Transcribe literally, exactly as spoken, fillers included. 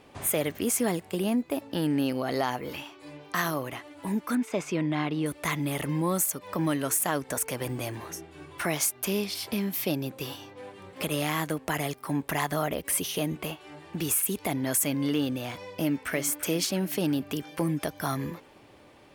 Servicio al cliente inigualable. Ahora, un concesionario tan hermoso como los autos que vendemos. Prestige Infiniti. Creado para el comprador exigente. Visítanos en línea en prestige infiniti punto com.